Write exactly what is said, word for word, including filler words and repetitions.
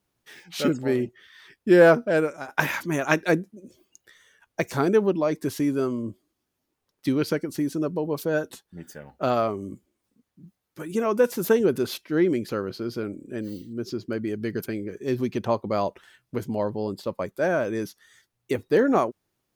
should be. Yeah, and I, man, I, I, I kind of would like to see them do a second season of Boba Fett. Me too. Um, but you know, that's the thing with the streaming services, and and this is maybe a bigger thing as we could talk about with Marvel and stuff like that. Is if they're not